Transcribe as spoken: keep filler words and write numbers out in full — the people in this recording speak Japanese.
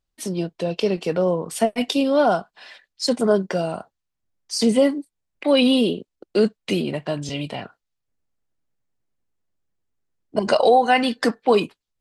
つによって分けるけど、最近は、ちょっとなんか、自然っぽい、ウッディな感じみたいな。なんかオーガニックっぽい